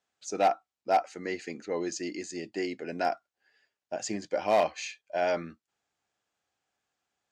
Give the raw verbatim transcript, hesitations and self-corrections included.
So that that for me thinks, well, is he is he a D? But then that that seems a bit harsh. Um,